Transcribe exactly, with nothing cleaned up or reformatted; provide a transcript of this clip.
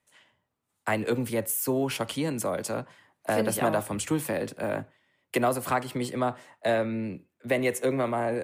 einen irgendwie jetzt so schockieren sollte, äh, dass man auch da vom Stuhl fällt. Äh, genauso frage ich mich immer, ähm, wenn jetzt irgendwann mal